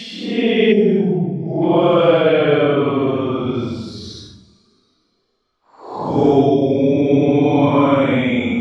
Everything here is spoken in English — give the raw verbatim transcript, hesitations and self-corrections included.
It was cold.